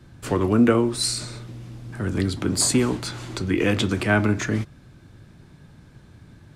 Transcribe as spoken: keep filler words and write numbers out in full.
For the windows, everything's been sealed to the edge of the cabinetry.